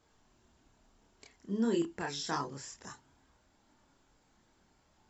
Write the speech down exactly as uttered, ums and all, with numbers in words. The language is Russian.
ну и пожалуйста